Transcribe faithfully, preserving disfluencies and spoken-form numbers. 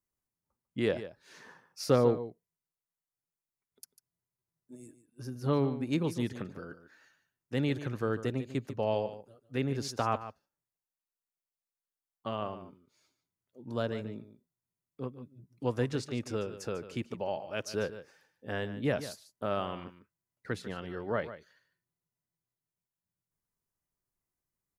Yeah. Yeah. So, so, so the Eagles need to convert. They need to convert. They need to keep the ball. They need to stop um, letting. Well, they just need to to keep the ball. That's it. And yes, um, Cristiano, you're right.